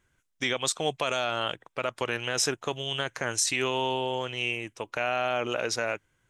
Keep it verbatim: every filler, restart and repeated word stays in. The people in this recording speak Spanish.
digamos como para, para ponerme a hacer como una canción y tocarla, o sea,